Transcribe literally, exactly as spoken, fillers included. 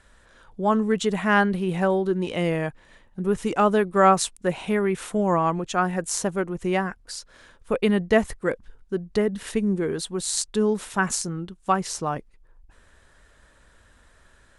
One rigid hand he held in the air, and with the other grasped the hairy forearm which I had severed with the axe, for in a death grip the dead fingers were still fastened vice-like.